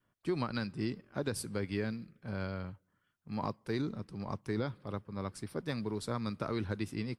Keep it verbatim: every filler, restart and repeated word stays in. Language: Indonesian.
Cuma nanti ada sebagian uh, mu'attil atau mu'attilah, para penolak sifat yang berusaha mentakwil hadis ini